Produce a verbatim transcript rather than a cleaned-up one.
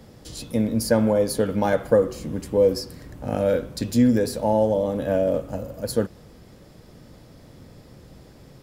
in, in some ways sort of my approach, which was uh, to do this all on a, a, a sort of